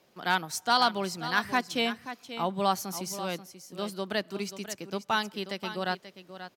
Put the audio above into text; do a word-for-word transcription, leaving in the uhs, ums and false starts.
ráno stala, boli sme na chate a obola som si svoje dosť dobré turistické topánky, také gorát.